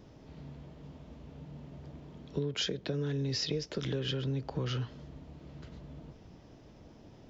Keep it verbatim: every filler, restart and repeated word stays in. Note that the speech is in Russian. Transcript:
лучшие тональные средства для жирной кожи